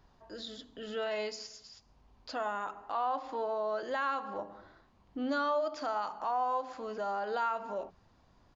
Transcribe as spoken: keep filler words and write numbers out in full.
rest of love, not of the love.